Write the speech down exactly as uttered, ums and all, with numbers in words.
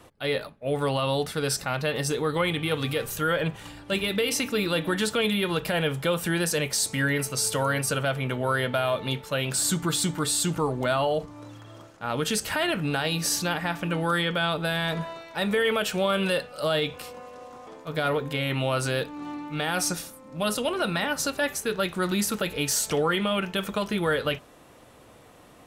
I get over leveled for this content is that we're going to be able to get through it, and like it basically like we're just going to be able to kind of go through this and experience the story instead of having to worry about me playing super super super well, uh, which is kind of nice not having to worry about that. I'm very much one that like, oh god, what game was it? Mass Effect, was it one of the Mass Effects that like released with like a story mode difficulty where it like